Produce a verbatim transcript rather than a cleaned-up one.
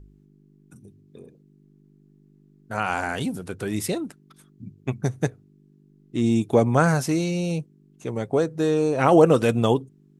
Ay, no te estoy diciendo. Y cuál más así que me acuerde. Ah, bueno, Death Note.